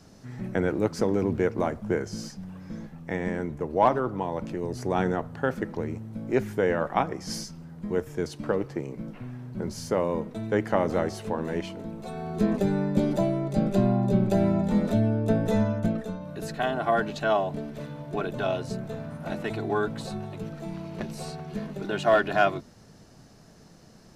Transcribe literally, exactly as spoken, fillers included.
And it looks a little bit like this. And the water molecules line up perfectly, if they are ice, with this protein. And so they cause ice formation. It's kind of hard to tell what it does. I think it works. I think it's, but there's hard to have a